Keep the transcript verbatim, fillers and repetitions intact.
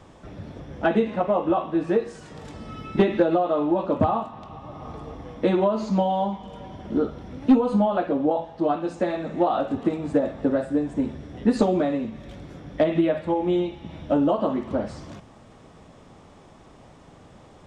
I did a couple of blog visits, did a lot of walkabout. It was more, it was more like a walk to understand what are the things that the residents need. There's so many, and they have told me a lot of requests.